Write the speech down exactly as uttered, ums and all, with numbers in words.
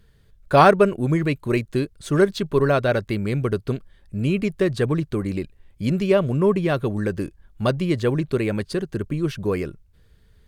carbon உமிழ்வைக் குறைத்து சுழற்சிப் பொருளாதாரத்தை மேம்படுத்தும் நீடித்த ஜவுளித் தொழிலில் இந்தியா முன்னோடியாக உள்ளது மத்திய ஜவுளித்துறை அமைச்சர் திரு பியூஷ் கோயல்